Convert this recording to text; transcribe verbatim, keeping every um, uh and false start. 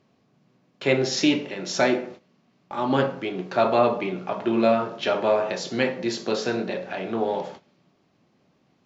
Ken Seet and Shaikh Ahmad Bin Bakar Bin Abdullah Jabbar has Met This Person that I know of